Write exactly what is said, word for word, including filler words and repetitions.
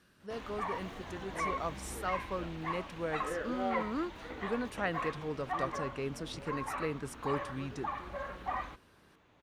There goes the infidelity of cell phone networks. Mm-hmm. We're going to try and get hold of Doctor again so she can explain this goat read